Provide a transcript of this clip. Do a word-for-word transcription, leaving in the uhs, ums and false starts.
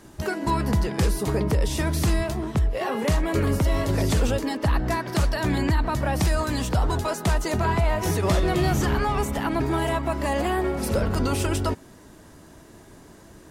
Как будто ты вес уходящих сил. Я временно здесь. Хочу жить не так, как кто-то меня попросил. Не чтобы поспать и поесть. Сегодня мне заново станут моря по колен. Столько души, что